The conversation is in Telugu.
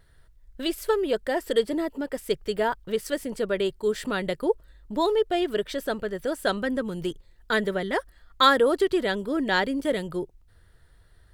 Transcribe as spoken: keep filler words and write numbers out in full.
విశ్వం యొక్క సృజనాత్మక శక్తిగా విశ్వసించబడే కూష్మాండకు భూమిపై వృక్షసంపదతో సంబంధం ఉంది, అందువల్ల ఆ రోజుటి రంగు నారింజ రంగు.